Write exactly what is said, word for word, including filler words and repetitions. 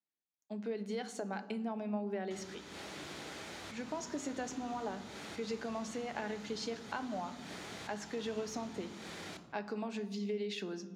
On peut le dire, ça m'a énormément ouvert l'esprit. Je pense que c'est à ce moment-là que j'ai commencé à réfléchir à moi, à ce que je ressentais, à comment je vivais les choses.